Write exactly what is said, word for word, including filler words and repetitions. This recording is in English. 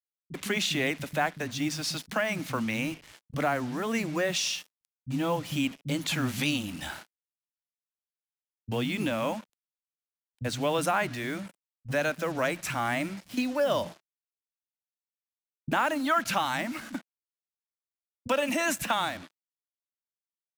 appreciate the fact that Jesus is praying for me, but I really wish, you know, he'd intervene. Well, you know, as well as I do, that at the right time, he will. Not in your time, but in his time.